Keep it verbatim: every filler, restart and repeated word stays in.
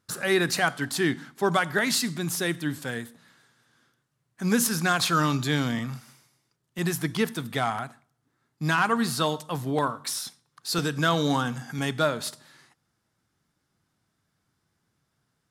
eight of chapter two. For by grace you've been saved through faith, and this is not your own doing. It is the gift of God, not a result of works, so that no one may boast.